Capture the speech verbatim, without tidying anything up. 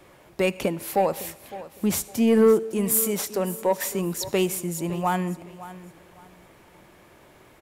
back and forth. We still insist on boxing spaces in one